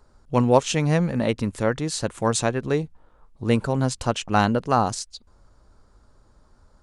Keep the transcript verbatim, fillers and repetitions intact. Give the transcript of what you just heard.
When watching him in eighteen thirty said foresightedly, "Lincoln has touched land at last."